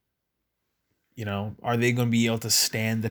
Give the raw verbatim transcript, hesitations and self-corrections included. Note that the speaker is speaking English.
You know, are they going to be able to stand the